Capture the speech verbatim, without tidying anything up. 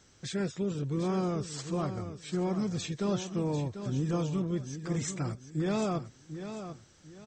Большая сложность была с флагом. Шеварднадзе считал, что не должно быть креста. Я